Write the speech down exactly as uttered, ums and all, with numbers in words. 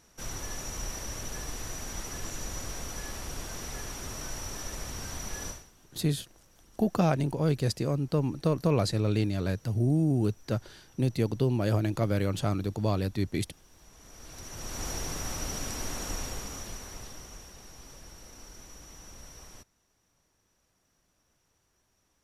Siis kuka niin kuin oikeasti on tuollaisella to, linjalla, että huu, että nyt joku tummaihoinen kaveri on saanut joku vaalia tyypistä.